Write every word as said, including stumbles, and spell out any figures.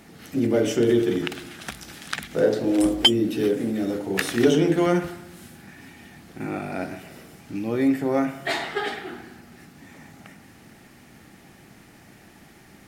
небольшой ретрит. Поэтому, видите, у меня такого свеженького, новенького